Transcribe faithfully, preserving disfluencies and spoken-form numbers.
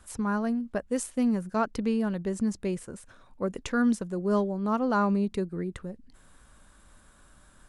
smiling, "but this thing has got to be on a business basis, or the terms of the will will not allow me to agree to it."